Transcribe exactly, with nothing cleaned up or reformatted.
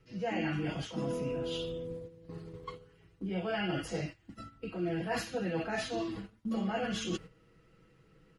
Ya eran viejos conocidos. Llegó la noche, y con el rastro del ocaso tomaron sus